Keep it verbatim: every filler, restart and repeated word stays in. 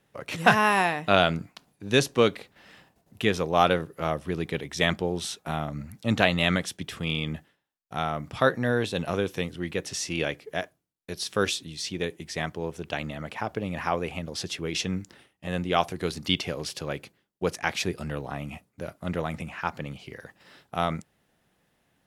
book. Yeah. um, this book gives a lot of uh, really good examples um, and dynamics between um, partners and other things where you get to see, like, at its first, you see the example of the dynamic happening and how they handle a situation. And then the author goes in details to, like, what's actually underlying the underlying thing happening here. Um,